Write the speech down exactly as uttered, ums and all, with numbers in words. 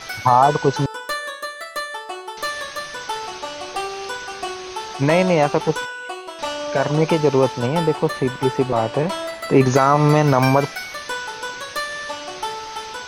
Hard कुछ नहीं। नहीं नहीं, ऐसा कुछ करने की जरूरत नहीं है। देखो सीधी सी बात है, तो एग्जाम में नंबर